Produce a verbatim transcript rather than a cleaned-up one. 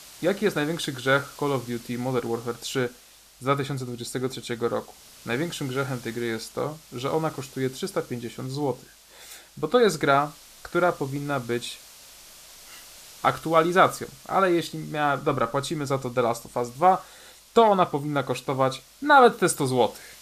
Jaki jest największy grzech Call of Duty Modern Warfare trzy z dwa tysiące dwudziestego trzeciego roku? Największym grzechem tej gry jest to, że ona kosztuje trzysta pięćdziesiąt złotych. Bo to jest gra, która powinna być aktualizacją. Ale jeśli miała... Dobra, płacimy za to The Last of Us dwa, to ona powinna kosztować nawet te sto złotych.